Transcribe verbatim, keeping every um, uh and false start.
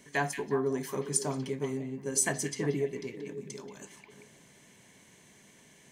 That's what we're really focused on given the sensitivity of the data that we deal with.